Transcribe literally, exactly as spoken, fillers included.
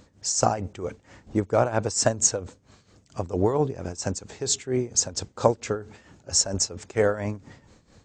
side to it. You've got to have a sense of, of the world, you have a sense of history, a sense of culture, a sense of caring.